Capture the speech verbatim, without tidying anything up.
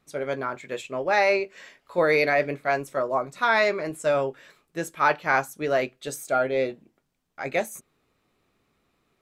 sort of a non-traditional way. Corey and I have been friends for a long time. And so this podcast, we like just started, I guess,